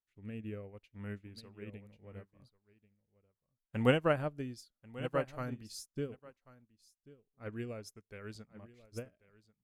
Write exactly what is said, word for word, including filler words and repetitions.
social media or watching movies or reading or whatever. And whenever I have these, and whenever I try and be still, I realize that there isn't much there.